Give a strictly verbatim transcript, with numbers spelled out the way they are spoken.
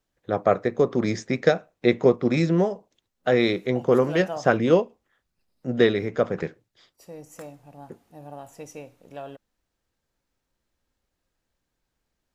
La parte ecoturística, ecoturismo eh, en Es Colombia explotó. salió del eje cafetero. Sí, sí, es verdad, es verdad, sí, sí. Lo,